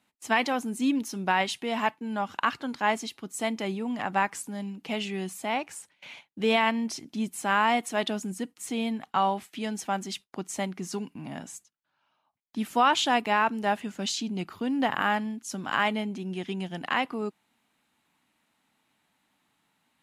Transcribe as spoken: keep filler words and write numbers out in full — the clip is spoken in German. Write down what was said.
zweitausendsieben zum Beispiel hatten noch achtunddreißig Prozent der jungen Erwachsenen Casual Sex, während die Zahl zweitausendsiebzehn auf vierundzwanzig Prozent gesunken ist. Die Forscher gaben dafür verschiedene Gründe an, zum einen den geringeren Alkohol